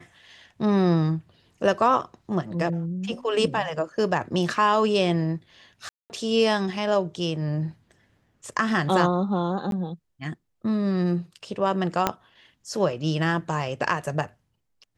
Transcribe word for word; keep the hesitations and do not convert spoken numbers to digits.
อืมแล้วก็เหมือนอืกับที่คุรี่ไปเลยมก็คือแบบมีข้าวเย็นเที่ยงให้เรากินอาหารอ่าสามฮะอ่าฮะเนี้ยอืมคิดว่ามันก็สวยดีน่าไปแต่อาจจะแบบ